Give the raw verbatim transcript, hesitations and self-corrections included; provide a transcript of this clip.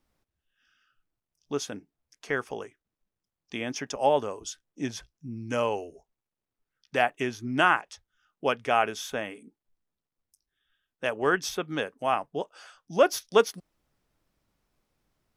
Listen carefully. The answer to all those is no. That is not what God is saying. That word submit. Wow. Well, let's let's